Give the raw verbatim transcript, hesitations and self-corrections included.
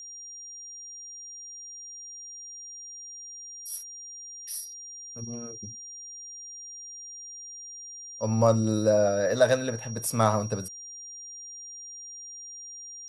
تمام. امال آه، ايه الاغاني اللي بتحب تسمعها وانت بتذاكر؟